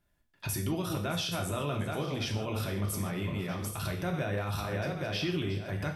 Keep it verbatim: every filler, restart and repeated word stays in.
הסידור החדש עזר לה מאוד לשמור על חיים עצמאיים, אך הייתה בעיה אחת, שירלי הייתה